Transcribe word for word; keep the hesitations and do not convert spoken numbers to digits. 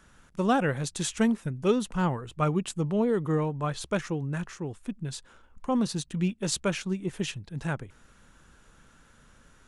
The latter has to strengthen those powers by which the boy or girl, by special natural fitness, promises to be especially efficient and happy.